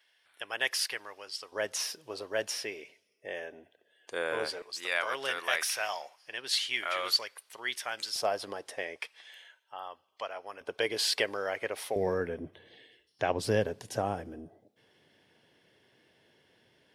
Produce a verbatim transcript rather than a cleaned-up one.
And my next skimmer was the Red was a Red Sea, and the, what was it? It was the yeah, Berlin the, like, X L, and it was huge. Oh. It was like three times the size of my tank. Um, but I wanted the biggest skimmer I could afford, and that was it at the time. And